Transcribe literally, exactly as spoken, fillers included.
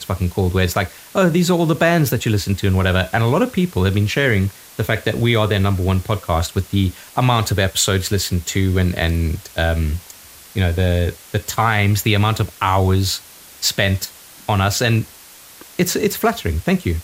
it's fucking called, where it's like, oh, these are all the bands that you listen to and whatever. And a lot of people have been sharing the fact that we are their number one podcast with the amount of episodes listened to and, and um, you know, the the times, the amount of hours spent on us. And it's it's flattering. Thank you.